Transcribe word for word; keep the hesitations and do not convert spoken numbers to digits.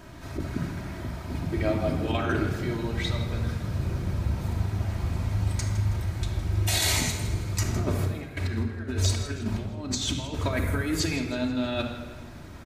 We got like water in the fuel or something. The thing I could weird, it started blowing smoke like crazy, and then uh,